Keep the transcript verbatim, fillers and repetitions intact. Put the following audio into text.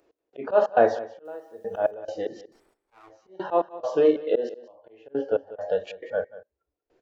Because I specialize in dialysis, I see how costly it is for patients to have the treatment.